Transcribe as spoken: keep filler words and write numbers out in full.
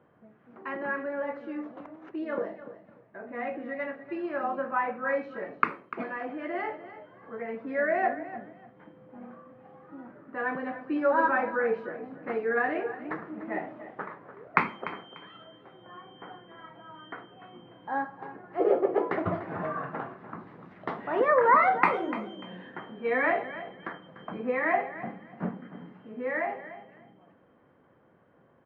And then I'm going to let you feel it, okay? Because you're going to feel the vibration. When I hit it, we're going to hear it. Then I'm going to feel the vibration. Okay, you ready? Okay. Uh. Why are you laughing? You hear it? You hear it? You hear it?